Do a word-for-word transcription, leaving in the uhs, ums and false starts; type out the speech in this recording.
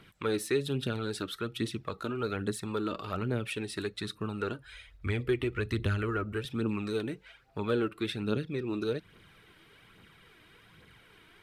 my SA zone ఛానల్ని subscribe చేసి పక్కనున్న గంట సింబల్లో ఆల్ అనే ఆప్షన్ని సెలెక్ట్ చేసుకోవడం ద్వారా మేము పెట్టే ప్రతి టాలీవుడ్ అప్డేట్స్ మీరు ముందుగానే మొబైల్ నోటిఫికేషన్ ద్వారా మీరు ముందుగానే